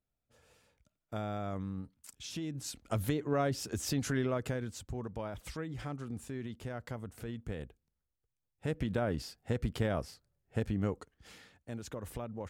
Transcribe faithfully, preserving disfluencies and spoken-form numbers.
Um, sheds, a vet race. It's centrally located, supported by a three hundred thirty cow-covered feed pad. Happy days, happy cows, happy milk. And it's got a flood wash